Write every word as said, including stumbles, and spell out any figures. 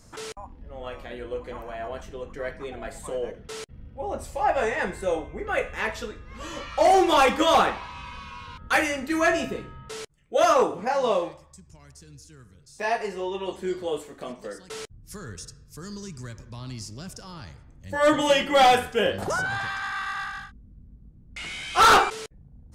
I don't like how you're looking away. I want you to look directly into my soul. Well, it's five A M, so we might actually... Oh my god! I didn't do anything! Whoa! Hello! Two parts in service. That is a little too close for comfort. First, firmly grip Bonnie's left eye. And firmly grasp it! Ah!